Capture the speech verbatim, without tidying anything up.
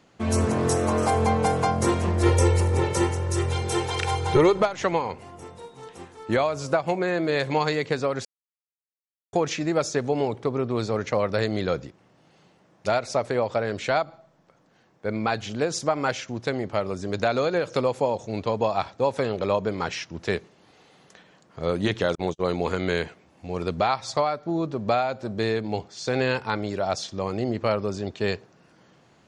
درود بر شما. یازدهم مهر ماه هزار و سیصد خورشیدی و سوم اکتبر دو هزار و چهارده میلادی. در صفحه آخر امشب به مجلس و مشروطه میپردازیم، به دلایل اختلاف آخوندها با اهداف انقلاب مشروطه. یکی از موضوعات مهم مورد بحث خواهد بود. بعد به محسن امیر اصلانی میپردازیم که